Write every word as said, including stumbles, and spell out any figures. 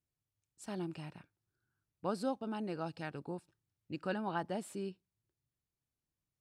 سلام کردم. با ذوق به من نگاه کرد و گفت نیکول مقدسی؟